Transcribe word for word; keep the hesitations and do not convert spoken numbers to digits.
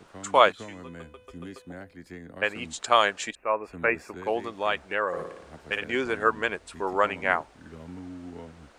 Twice she looked at the and each time she saw the space of golden light narrowed, and knew that her minutes were running out.